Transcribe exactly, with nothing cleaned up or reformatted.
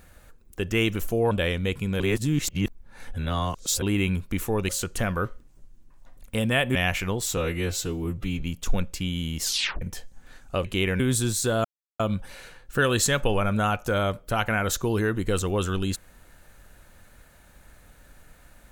the day before day, making the and uh, leading before the September. And that new national, so I guess it would be the twenty-second of Gator News, is uh, um, fairly simple, and I'm not uh, talking out of school here because it was released